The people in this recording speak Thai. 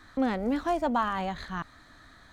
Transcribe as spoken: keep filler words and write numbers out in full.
เหมือนไม่ค่อยสบายอะค่ะ